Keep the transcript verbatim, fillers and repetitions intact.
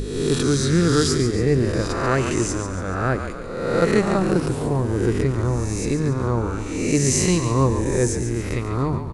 It was universally admitted that light is non-value. But they thought that the form of the thing known is even lower, in the same level as the thing known.